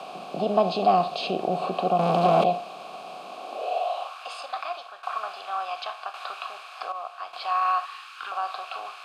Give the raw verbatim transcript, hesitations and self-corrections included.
di immaginarci un futuro migliore. E se magari qualcuno di noi ha già fatto tutto, ha già provato tutto,